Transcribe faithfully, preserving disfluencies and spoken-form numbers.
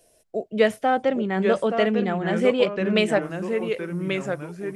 u- ya estaba terminando Ya o estaba terminaba una terminando serie, o me terminaba sacó una serie, me sacó